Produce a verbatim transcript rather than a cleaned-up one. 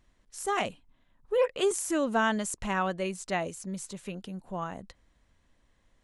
Say, where is Sylvanus Power these days? Mister Fink inquired.